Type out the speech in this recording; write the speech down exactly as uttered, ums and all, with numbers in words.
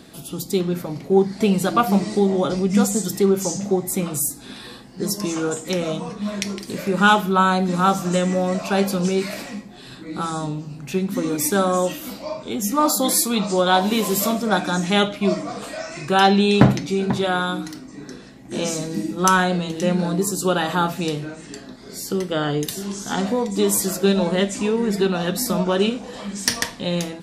to stay away from cold things. Apart from cold water, we just need to stay away from cold things this period. And if you have lime, you have lemon, try to make um drink for yourself. It's not so sweet, but at least it's something that can help you. Garlic, ginger, and lime and lemon. This is what I have here. So guys, I hope this is going to help you. It's going to help somebody. And